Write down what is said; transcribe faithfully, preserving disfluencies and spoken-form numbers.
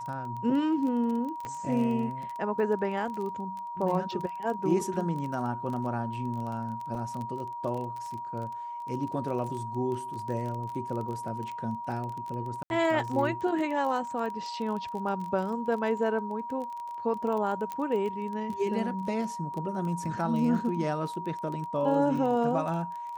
sabe? Uhum, sim. É, é uma coisa bem adulta, um plot bem adulto. Bem Esse da menina lá com o namoradinho lá, relação toda tóxica. Ele controlava os gostos dela, o que, que ela gostava de cantar, o que, que ela gostava é, de fazer. É, muito em relação a eles tinham, tipo, uma banda, mas era muito controlada por ele, né? E ele era péssimo, completamente sem talento, e ela super talentosa, uhum. e tava lá